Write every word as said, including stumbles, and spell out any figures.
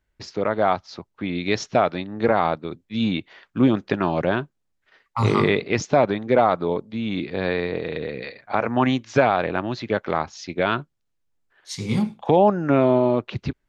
questo ragazzo qui che è stato in grado di, lui è un tenore, Ah, eh, è stato in grado di eh, armonizzare la musica classica sì. con, eh, che tipo